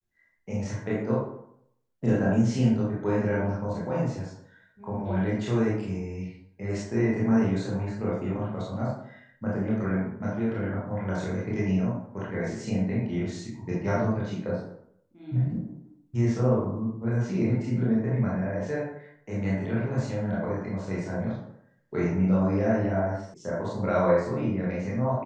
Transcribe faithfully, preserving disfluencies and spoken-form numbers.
en ese aspecto, pero también siento que pueden traer algunas consecuencias, como el Ujú. hecho de que este tema de yo ser muy extrovertido con las personas me ha tenido problem- me ha traído problemas con relaciones que he tenido, porque a veces sienten que yo les estoy coqueteando a otras chicas. Mm. Y eso no es así, es simplemente es mi manera de ser. En mi anterior relación, en la cual ya tengo seis años, pues mi novia ya se ha acostumbrado a eso y ella me dice, no,